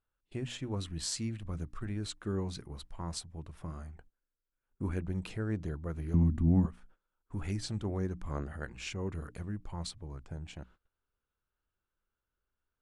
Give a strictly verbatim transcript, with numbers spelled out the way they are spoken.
Here she was received by the prettiest girls it was possible to find, who had been carried there by the yellow dwarf, who hastened to wait upon her and showed her every possible attention.